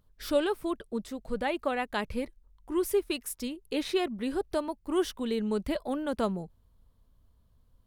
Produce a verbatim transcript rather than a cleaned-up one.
ষোলো ফুট উঁচু খোদাই করা কাঠের ক্রুসিফিক্সটি এশিয়ার বৃহত্তম ক্রুশগুলির মধ্যে অন্যতম।